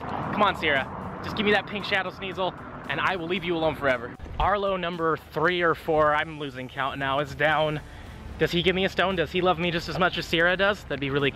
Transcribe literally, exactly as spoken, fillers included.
Come on, Sierra. Just give me that pink Shadow Sneasel, and I will leave you alone forever. Arlo number three or four, I'm losing count now, is down. Does he give me a stone? Does he love me just as much as Sierra does? That'd be really